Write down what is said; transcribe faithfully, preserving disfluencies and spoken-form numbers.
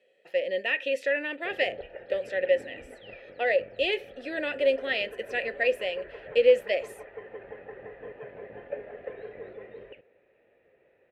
And in that case, start a nonprofit. Don't start a business. All right, if you're not getting clients, it's not your pricing, it is this.